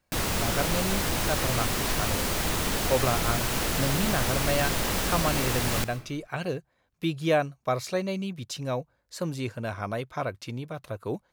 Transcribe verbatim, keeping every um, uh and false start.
नागारनायनि जाथावनाखौ सानो, अब्ला आं नोंनि नागारनाया खामानि रोंमोनदांथि आरो बिगियान बारस्लायनायनि बिथिङाव सोमजिहोनो हानाय फारागथिनि बाथ्राखौ